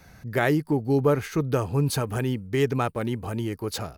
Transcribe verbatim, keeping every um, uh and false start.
गाईको गोबर शुद्ध हुन्छ भनी वेदमा पनि भनिएको छ।